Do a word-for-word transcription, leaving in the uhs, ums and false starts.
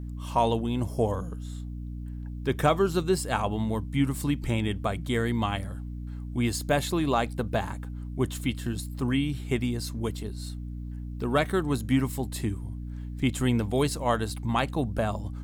Halloween Horrors. The covers of this album were beautifully painted by Gary Meyer. We especially liked the back, which features three hideous witches. The record was beautiful too, featuring the voice artist Michael Bell,